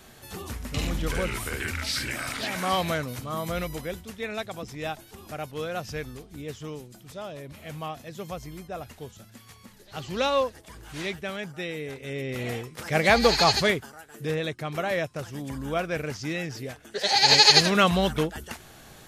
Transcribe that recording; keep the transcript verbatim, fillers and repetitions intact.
No mucho esfuerzo. Ya, más o menos, más o menos, porque él, tú tienes la capacidad para poder hacerlo y eso, tú sabes, es más, eso facilita las cosas. A su lado, directamente eh, cargando café desde el Escambray hasta su lugar de residencia eh, en una moto.